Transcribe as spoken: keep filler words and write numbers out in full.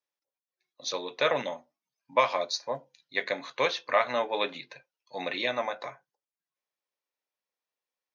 Золоте руно – багатство, яким хтось прагне оволодіти, омріяна мета